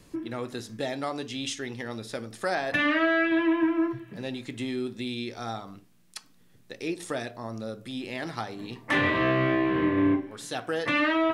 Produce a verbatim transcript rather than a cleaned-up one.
you know, with this bend on the G string here on the seventh fret, and then you could do the um, the eighth fret on the B and high E, or separate.